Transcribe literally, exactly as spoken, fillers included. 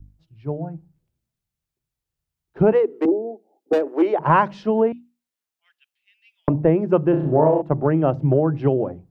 It's joy. Could it be that we actually are depending on things of this world to bring us more joy